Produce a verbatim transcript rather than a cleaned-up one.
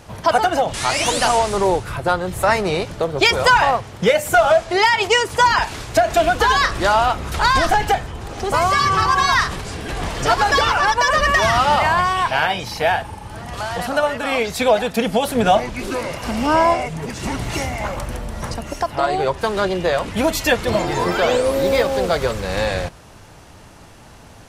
바텀사원. 바텀사원으로 가자는 사인이 떨어졌고요. Yes, sir! Yes, sir! Bloody do, sir! 자, 저 현장! 아! 야! 아! 도살자! 도살자! 잡아라! 잡았다! 잡았다! 잡았다! 나이스 샷! 어, 상대방들이 지금 아주 들이부었습니다. 정말. 자, 포탑도. 아, 이거 역전각인데요? 이거 진짜 역전각이에요. 진짜요. 이게 역전각이었네.